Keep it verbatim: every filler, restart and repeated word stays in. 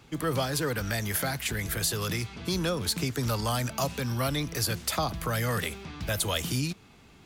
Supervisor at a manufacturing facility, he knows keeping the line up and running is a top priority. That's why he